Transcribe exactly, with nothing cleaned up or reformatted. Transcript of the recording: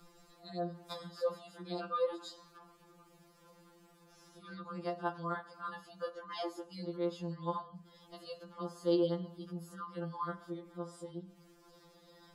And so if you forget about it, you're not going to get that mark. And if you've got the rest of the integration wrong, if you have the plus C in, you can still get a mark for your plus C.